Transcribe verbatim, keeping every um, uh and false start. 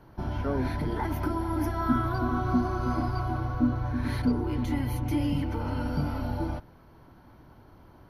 Life goes on, but we drift deeper.